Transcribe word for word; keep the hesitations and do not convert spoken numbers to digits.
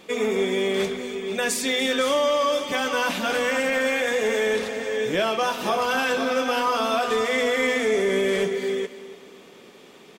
نسيلك نهر يا بحر المعالي